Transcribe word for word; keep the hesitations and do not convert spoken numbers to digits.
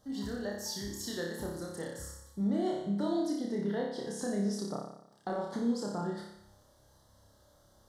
une vidéo là-dessus si jamais ça vous intéresse. Mais dans l'Antiquité grecque, ça n'existe pas. Alors pour nous, ça paraît